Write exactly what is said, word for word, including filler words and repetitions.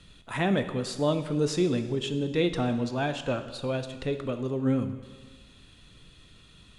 A hammock was slung from the ceiling, which in the daytime was lashed up so as to take but little room.